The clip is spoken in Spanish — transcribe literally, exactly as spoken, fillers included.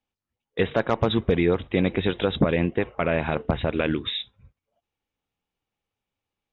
Esta capa superior tiene que ser transparente para dejar pasar la luz.